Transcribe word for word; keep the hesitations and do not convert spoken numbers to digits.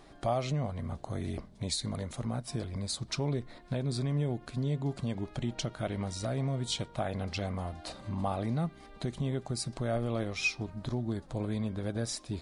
pažnju onima koji nisu imali informacije ili nisu čuli na jednu zanimljivu knjigu, knjigu priča Karima Zaimovića, Tajna džema od malina. To je knjiga koja se pojavila još u drugoj polovini devedesetih